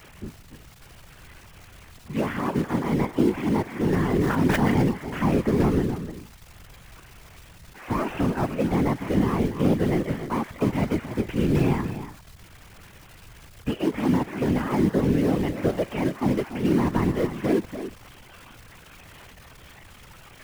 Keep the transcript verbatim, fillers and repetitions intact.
Wir haben an einer internationalen Konferenz teilgenommen. Forschung auf internationalen Ebenen ist oft interdisziplinär. Die internationalen Bemühungen zur Bekämpfung des Klimawandels sind